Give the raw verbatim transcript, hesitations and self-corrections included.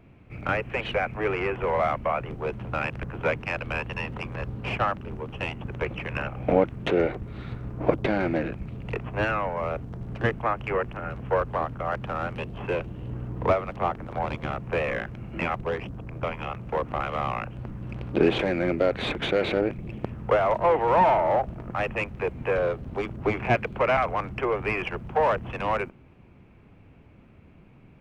I think that really is all our body width tonight, because I can't imagine anything that sharply will change the picture now. What, uh, what time is it? It's now uh, three o'clock your time, four o'clock our time. It's uh, eleven o'clock in the morning out there. The operation's been going on four or five hours. Did they say anything about the success of it? Well, overall, I think that uh, we've, we've had to put out one or two of these reports in order to